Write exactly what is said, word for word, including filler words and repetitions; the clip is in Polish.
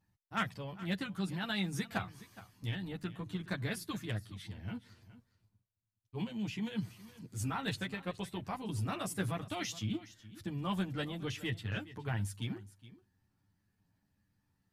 Tak, to nie tylko zmiana języka, nie, nie tylko kilka gestów jakichś, nie? Tu my musimy znaleźć, tak jak apostoł Paweł znalazł te wartości w tym nowym dla niego świecie pogańskim.